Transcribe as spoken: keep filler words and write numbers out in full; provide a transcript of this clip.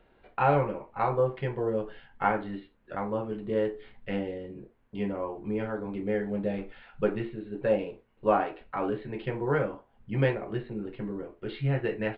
I don't know. I love Kim Burrell. I just I love her to death, and you know, me and her gonna get married one day. But this is the thing. Like I listen to Kim Burrell. You may not listen to the Kim Burrell, but she has that